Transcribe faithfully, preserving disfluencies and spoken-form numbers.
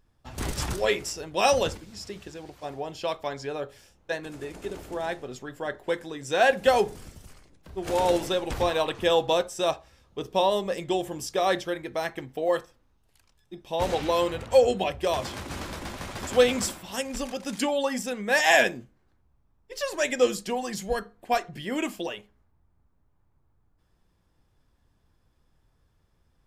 Exploits. And well, as Beastique is able to find one, Shock finds the other. Tendon did get a frag, but his refrag quickly. Zed, go! The wall was able to find out a kill, but uh, with Palm and goal from Sky, trading it back and forth. Palm alone, and oh my gosh. Swings, finds him with the dualies, and man! He's just making those dualies work quite beautifully.